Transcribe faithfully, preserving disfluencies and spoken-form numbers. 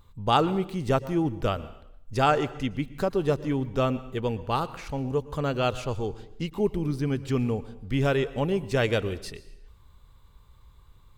বাল্মীকি জাতীয় উদ্যান, যা একটি বিখ্যাত জাতীয় উদ্যান এবং বাঘ সংরক্ষণাগার সহ ইকো ট্যুরিজমের জন্য বিহারে অনেক জায়গা রয়েছে।